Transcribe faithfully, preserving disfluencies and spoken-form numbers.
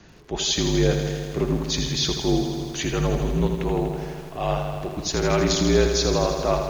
posiluje produkci s vysokou přidanou hodnotou a pokud se realizuje celá ta